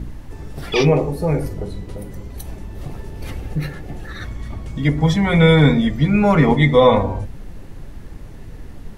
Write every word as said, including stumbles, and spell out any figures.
얼마나 속상했을까 진짜. 이게 보시면은 이 윗머리 여기가